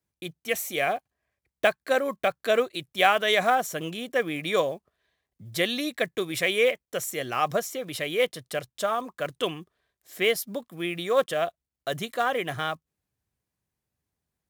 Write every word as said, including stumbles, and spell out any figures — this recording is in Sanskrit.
इत्यस्य टक्करु टक्करु इत्यादयः सङ्गीतवीडियो, जल्लीकट्टुविषये तस्य लाभस्य विषये च चर्चां कर्तुं फेस्बुक् वीडियो च अधिकारिणः